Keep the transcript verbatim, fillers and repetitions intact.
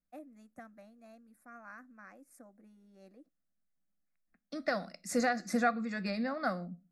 Emily também, né, me falar mais sobre ele. Então, você já, você joga o videogame ou não?